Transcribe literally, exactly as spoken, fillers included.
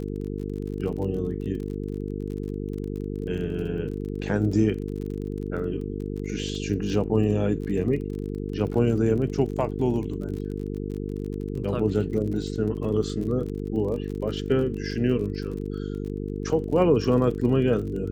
Japonya'daki e, kendi yani çünkü Japonya'ya ait bir yemek. Japonya'da yemek çok farklı olurdu bence. Yapılacakların listem arasında bu var. Başka düşünüyorum şu an. Çok var da şu an aklıma gelmiyor.